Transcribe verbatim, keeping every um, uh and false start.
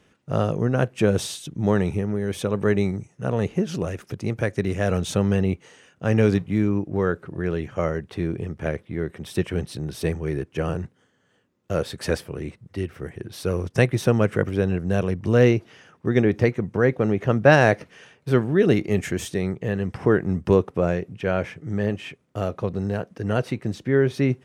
uh, we're not just mourning him. We are celebrating not only his life, but the impact that he had on so many. I know that you work really hard to impact your constituents in the same way that John uh, successfully did for his. So thank you so much, Representative Natalie Blais. We're going to take a break. When we come back, there's a really interesting and important book by Josh Mensch uh, called the, Na- the Nazi Conspiracy.